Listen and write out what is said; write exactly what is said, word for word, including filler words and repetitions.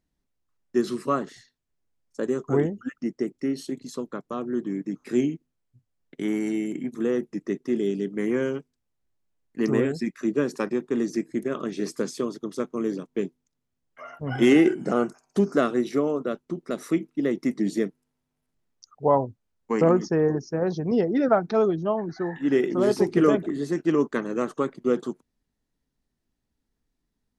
des ouvrages. C'est-à-dire qu'il Oui, voulait détecter ceux qui sont capables de d'écrire et il voulait détecter les, les meilleurs, les meilleurs oui. écrivains, c'est-à-dire que les écrivains en gestation, c'est comme ça qu'on les appelle. Mhm. Et dans toute la région, dans toute l'Afrique, il a été deuxième. Wow. Oui, Donc, oui. c'est c'est un génie. Il est dans quelle région, monsieur? Il est, Ça doit je être sais au qu'il est au, Québec. je sais qu'il est au Canada, je crois qu'il doit être au